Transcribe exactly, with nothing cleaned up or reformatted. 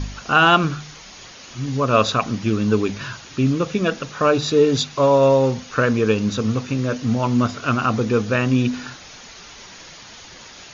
Um, what else happened during the week? Been looking at the prices of Premier Inns. I'm looking at Monmouth and Abergavenny.